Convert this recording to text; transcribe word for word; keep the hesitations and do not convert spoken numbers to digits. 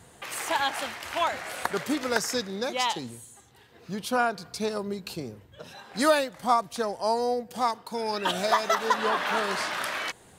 To us, of course. The people that's sitting next yes. to you. You trying to tell me, Kim, you ain't popped your own popcorn and had it in your purse